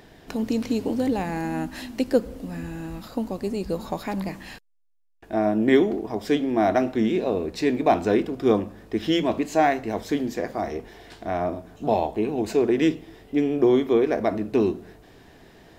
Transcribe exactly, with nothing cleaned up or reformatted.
Thông tin thi cũng rất là tích cực và không có cái gì khó khăn cả. À, nếu học sinh mà đăng ký ở trên cái bản giấy thông thường thì khi mà viết sai thì học sinh sẽ phải à, bỏ cái hồ sơ đấy đi. Nhưng đối với lại bản điện tử